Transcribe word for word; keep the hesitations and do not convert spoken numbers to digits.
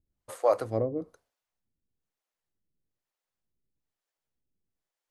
في وقت فراغك؟